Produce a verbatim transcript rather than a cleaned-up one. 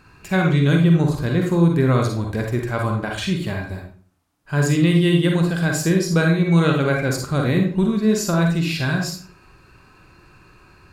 تمرینای مختلف و دراز مدت توانبخشی کردن. هزینه یه متخصص برای مراقبت از کارن حدود ساعتی شصت